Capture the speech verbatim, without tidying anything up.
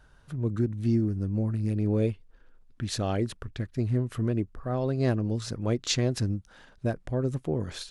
from a good view in the morning anyway, besides protecting him from any prowling animals that might chance in that part of the forest.